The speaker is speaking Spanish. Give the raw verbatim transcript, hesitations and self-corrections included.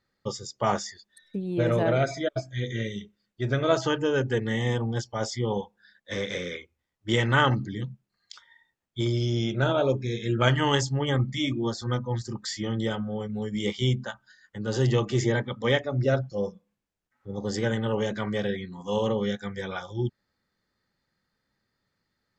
los espacios. Sí, o Pero sea, gracias, eh, eh, yo tengo la suerte de tener un espacio eh, eh, bien amplio. Y nada, lo que el baño es muy antiguo, es una construcción ya muy, muy viejita. Entonces yo quisiera, que- voy a cambiar todo. Cuando consiga dinero voy a cambiar el inodoro, voy a cambiar la ducha.